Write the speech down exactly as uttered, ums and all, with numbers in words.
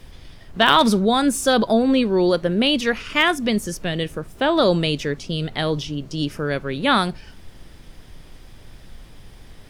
Valve's one sub-only rule at the Major has been suspended for fellow Major team L G D Forever Young,